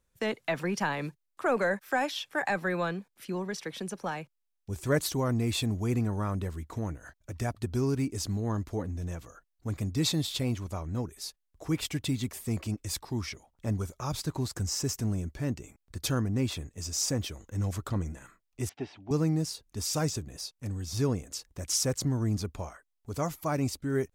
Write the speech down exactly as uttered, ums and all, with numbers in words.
Fit every time. Kroger, fresh for everyone. Fuel restrictions apply. With threats to our nation waiting around every corner, adaptability is more important than ever. When conditions change without notice, quick strategic thinking is crucial. And with obstacles consistently impending, determination is essential in overcoming them. It's this willingness, decisiveness, and resilience that sets Marines apart. With our fighting spirit,